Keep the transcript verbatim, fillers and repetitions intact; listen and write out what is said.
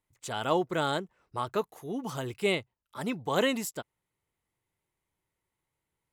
उपचारा उपरांत म्हाका खूब हलकें आनी बरें दिसता.